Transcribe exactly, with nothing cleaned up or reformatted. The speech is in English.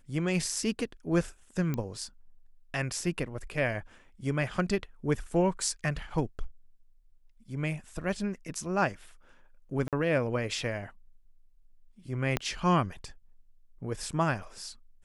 You may seek it with thimbles, and seek it with care. You may hunt it with forks and hope. You may threaten its life with a railway share. You may charm it with smiles.